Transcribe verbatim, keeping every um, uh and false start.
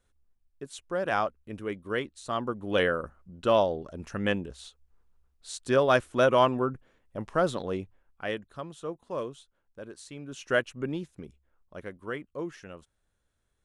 It spread out into a great somber glare, dull and tremendous. Still I fled onward, and presently I had come so close that it seemed to stretch beneath me like a great ocean of